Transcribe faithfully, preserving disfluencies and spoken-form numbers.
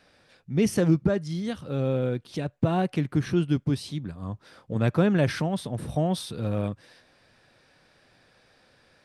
Mais ça ne veut pas dire euh, qu'il n'y a pas quelque chose de possible, hein. On a quand même la chance en France. Euh,